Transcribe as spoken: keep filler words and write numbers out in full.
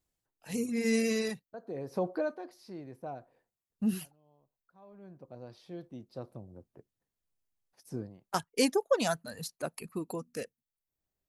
へえ。だって、そっからタクシーでさ、うん。あの、カオルンとかさ、シューって行っちゃったもんだって。普通に。あ、え、どこにあったんでしたっけ？空港って。